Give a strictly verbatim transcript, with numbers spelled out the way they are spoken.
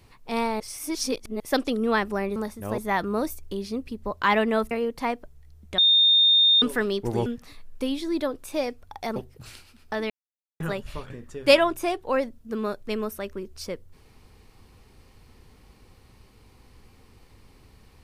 And something new I've learned in lessons nope. is that most Asian people, I don't know if stereotype, don't for me, please. They usually don't tip, and like other like they don't tip, or the mo- they most likely tip